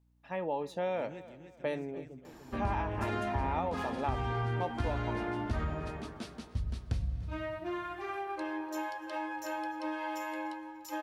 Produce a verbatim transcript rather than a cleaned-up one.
ให้วอลเชอร์เป็นค่าอาหารเช้าสำหรับครอบครัวของ